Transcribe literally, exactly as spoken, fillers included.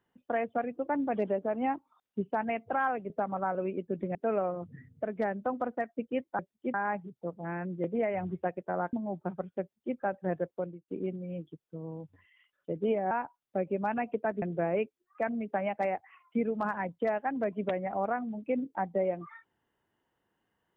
Pressure itu kan pada dasarnya bisa netral kita melalui itu dengan itu loh. Tergantung persepsi kita, kita gitu kan. Jadi ya yang bisa kita lakukan mengubah persepsi kita terhadap kondisi ini gitu. Jadi ya bagaimana kita dengan baik kan misalnya kayak di rumah aja kan bagi banyak orang mungkin ada yang